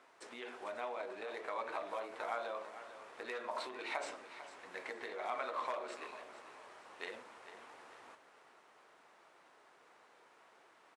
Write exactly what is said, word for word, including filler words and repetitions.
تسبيح ونوى ذلك وجه الله تعالى، اللي هي المقصود الحسن، انك انت يبقى عملك خالص لله. فاهم؟